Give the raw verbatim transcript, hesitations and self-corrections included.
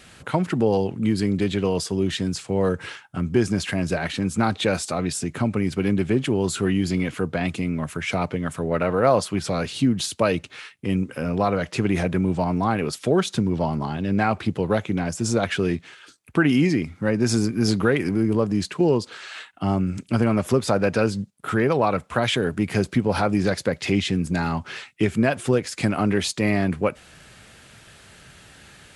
comfortable using digital solutions for um, business transactions, not just obviously companies, but individuals who are using it for banking or for shopping or for whatever else. We saw a huge spike in a lot of activity had to move online. It was forced to move online. And now people recognize this is actually pretty easy, right? This is, this is great. We love these tools. Um, I think on the flip side, that does create a lot of pressure because people have these expectations now. If Netflix can understand what